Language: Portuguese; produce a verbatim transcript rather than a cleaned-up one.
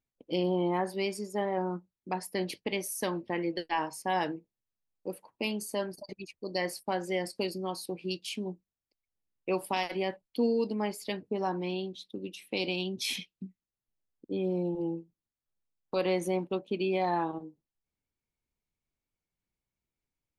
É, às vezes é bastante pressão para lidar, sabe? Eu fico pensando se a gente pudesse fazer as coisas no nosso ritmo, eu faria tudo mais tranquilamente, tudo diferente. E, por exemplo, eu queria